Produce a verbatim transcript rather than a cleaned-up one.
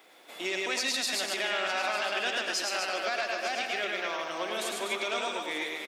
Y después ellos se nos tiraron a agarrar la pelota, empezaron a tocar, a tocar y creo que no, nos volvimos un poquito locos porque